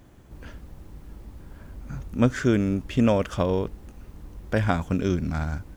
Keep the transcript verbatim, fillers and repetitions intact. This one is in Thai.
เมื่อคืนพี่โน้ตเขาไปหาคนอื่นมา